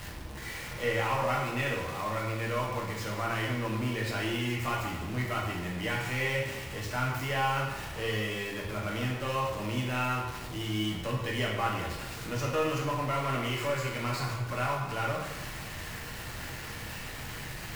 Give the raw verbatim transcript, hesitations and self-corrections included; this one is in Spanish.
Eh, ahorrar dinero, ahorrar dinero porque se os van a ir unos miles ahí fácil, muy fácil, en viaje, estancia, eh, desplazamientos, comida y tonterías varias. Nosotros nos hemos comprado, bueno, mi hijo es el que más ha comprado, claro.